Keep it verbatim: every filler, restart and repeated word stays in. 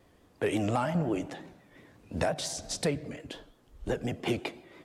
But in line with that statement, let me pick